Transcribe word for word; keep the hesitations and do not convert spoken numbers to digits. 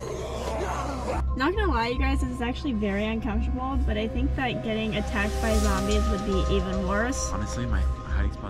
Not gonna lie, you guys, this is actually very uncomfortable, but I think that getting attacked by zombies would be even worse. Honestly, my hiding spot